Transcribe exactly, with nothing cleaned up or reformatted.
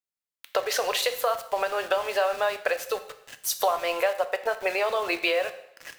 To by som určite chcela spomenúť veľmi zaujímavý predstup z Flamenga za pätnásť miliónov libier.